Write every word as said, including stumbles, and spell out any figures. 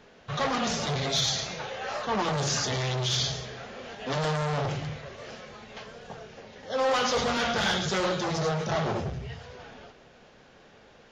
Come on the stage. Come on the stage. Uh, you know, once upon a time, certain things were taboo.